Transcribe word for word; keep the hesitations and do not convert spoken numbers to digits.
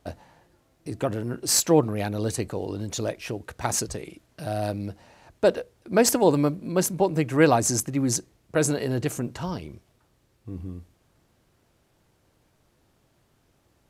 uh, he's got an extraordinary analytical and intellectual capacity. Um, but most of all, the m most important thing to realise is that he was president in a different time. Mm-hmm.